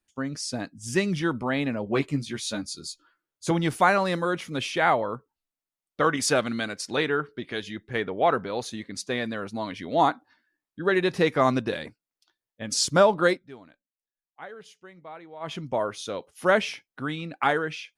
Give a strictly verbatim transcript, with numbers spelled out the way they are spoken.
spring scent zings your brain and awakens your senses. So when you finally emerge from the shower thirty-seven minutes later, because you pay the water bill so you can stay in there as long as you want, you're ready to take on the day and smell great doing it. Irish Spring Body Wash and Bar Soap. Fresh, green, Irish.